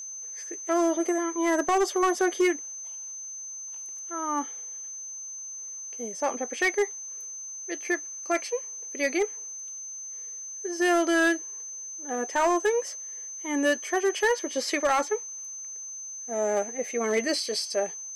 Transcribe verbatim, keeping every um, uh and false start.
Oh, look at that. Yeah, the Bulbasaur one's so cute. Aw. Okay, Salt and Pepper Shaker. Red Trip Collection. Video game. Zelda uh, towel things. And the treasure chest, which is super awesome. Uh, if you want to read this, just uh,